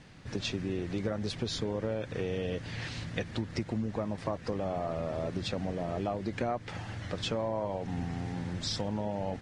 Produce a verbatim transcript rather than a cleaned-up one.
Di, di grande spessore e, e tutti comunque hanno fatto la, diciamo, la, l'Audi Cup, perciò mh, sono